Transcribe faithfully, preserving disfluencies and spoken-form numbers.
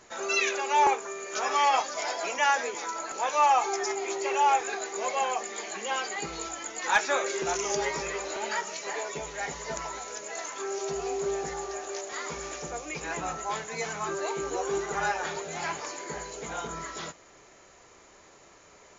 আসো